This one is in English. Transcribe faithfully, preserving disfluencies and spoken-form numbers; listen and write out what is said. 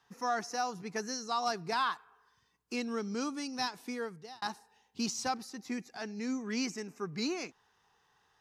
for ourselves because this is all I've got. In removing that fear of death, he substitutes a new reason for being.